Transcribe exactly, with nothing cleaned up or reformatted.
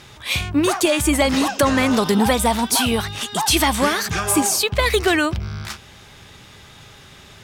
Mickey et ses amis t'emmènent dans de nouvelles aventures. Et tu vas voir, c'est super rigolo.